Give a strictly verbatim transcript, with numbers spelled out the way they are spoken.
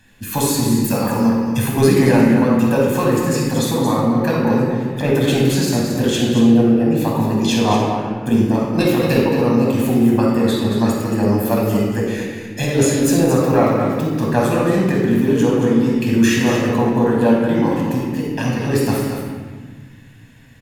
fossilizzarono e fu così che grandi quantità di foreste si trasformarono in carbone tra i trecentosessanta e i trecento milioni di anni fa, come dicevamo prima. Nel frattempo però non è che i funghi e i batteri sono rimasti a non fare niente, e la selezione naturale, del tutto casualmente, privilegiò quelli che riuscivano a decomporre gli alberi morti, e anche questa